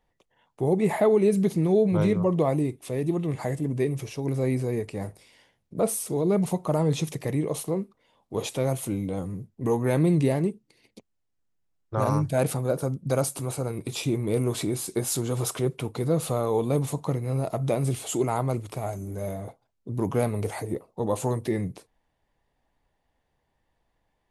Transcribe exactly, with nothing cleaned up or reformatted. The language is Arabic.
وهو بيحاول يثبت ان هو مدير ايوه. برضو عليك. فهي دي برضو من الحاجات اللي بتضايقني في الشغل، زي زيك يعني. بس والله بفكر اعمل شيفت كارير اصلا، واشتغل في البروجرامينج يعني. لان اه. انت عارف انا بدات درست مثلا اتش تي ام ال وسي اس اس وجافا سكريبت وكده. فوالله بفكر ان انا ابدا انزل في سوق العمل بتاع ال- البروجرامينج الحقيقه، وابقى فرونت اند.